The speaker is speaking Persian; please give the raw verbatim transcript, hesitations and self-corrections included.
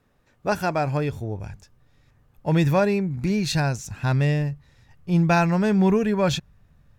و خبرهای خوب و بد. امیدواریم بیش از همه این برنامه مروری باشه